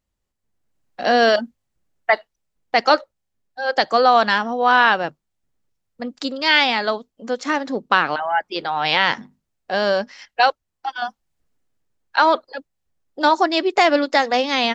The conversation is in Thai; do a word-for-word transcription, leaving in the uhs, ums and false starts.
เออแต่แต่ก็เออแต่ก็รอนะเพราะว่าแบบมันกินง่ายอ่ะเรารสชาติมันถูกปากเราอ่ะตีน้อยอ่ะเออแล้วเออเอาแล้วน้องคนนี้พี่แต่ไปรู้จักได้ไง